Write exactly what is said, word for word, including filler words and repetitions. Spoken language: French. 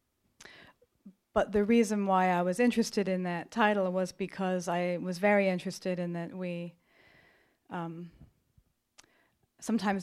But the reason why I was interested in that title was because I was very interested in that we um, sometimes